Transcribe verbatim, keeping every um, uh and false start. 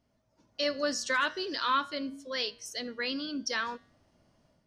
It was dropping off in flakes and raining down.